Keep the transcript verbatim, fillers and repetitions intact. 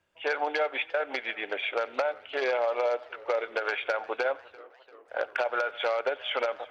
کرمونیا بیشتر میدیدیمش و من که حالا تو کار نوشتن بودم قبل از شهادتشون هم